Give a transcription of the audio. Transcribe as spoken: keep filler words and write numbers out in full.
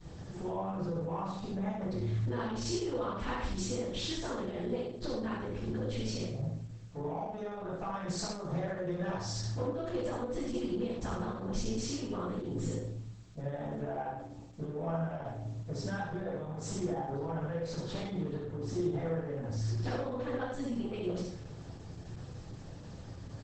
For the vast humanity. 那希律王他体现了失丧的人类重大的品格缺陷。We'll all be able to find some of Herod in us. 我们都可以在我们自己里面找到某些希律王的影子。And uh, we want to. It's not good when we see that. We want to make some changes if we see Herod in us. 假如我们看到自己里面有